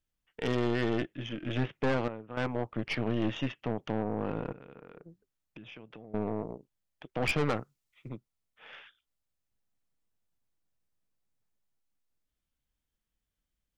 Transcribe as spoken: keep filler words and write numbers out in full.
Et j'espère vraiment que tu réussisses ton, ton, euh, bien sûr, ton, ton chemin.